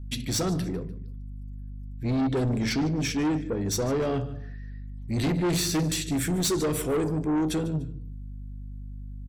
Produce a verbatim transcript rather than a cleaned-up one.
nicht gesandt wird. Wie denn geschrieben steht bei Jesaja: Wie lieblich sind die Füße der Freudenboten,